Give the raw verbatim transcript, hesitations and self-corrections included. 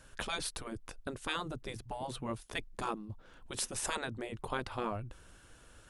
close to it and found that these balls were of thick gum, which the sun had made quite hard.